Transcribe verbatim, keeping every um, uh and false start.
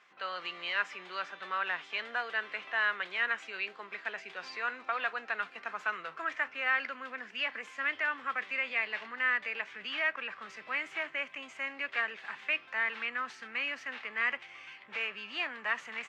Dignidad sin duda se ha tomado la agenda durante esta mañana, ha sido bien compleja la situación. Paula, cuéntanos, ¿qué está pasando? ¿Cómo estás, Piedad Aldo? Muy buenos días. Precisamente vamos a partir allá en la comuna de La Florida con las consecuencias de este incendio que afecta al menos medio centenar de viviendas en esta